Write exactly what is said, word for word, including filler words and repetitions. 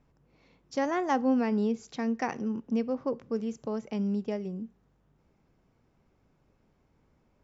Jalan Labu Manis Changkat Neighbourhood Police Post and Media Link